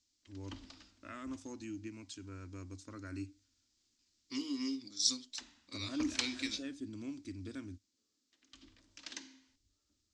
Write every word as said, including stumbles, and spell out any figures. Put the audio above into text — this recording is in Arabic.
حوار. انا فاضي وجي ماتش ب... ب... بتفرج عليه. امم بالظبط. طب انا هل حرفيا هل كده. شايف ان ممكن بيراميدز